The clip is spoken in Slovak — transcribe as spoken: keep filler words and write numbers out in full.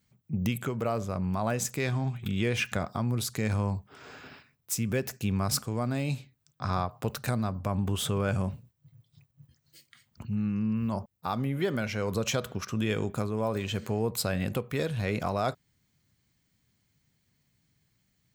dikobraza malajského, ježka amurského, cibetky maskovanej a potkana bambusového. No a my vieme, že od začiatku štúdie ukazovali, že pôvodca je netopier, hej, ale ak